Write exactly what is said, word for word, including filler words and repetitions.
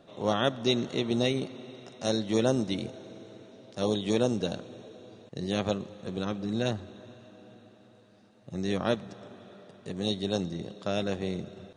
وعبد ابني الجلندي أو الجلندة، جعفر بن عبد الله عنده عبد ابن الجلندي قال في